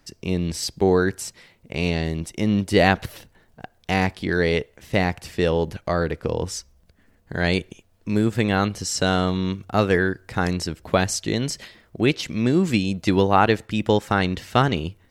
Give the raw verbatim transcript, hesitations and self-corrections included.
in sports and in-depth, accurate, fact-filled articles. All right, moving on to some other kinds of questions. Which movie do a lot of people find funny?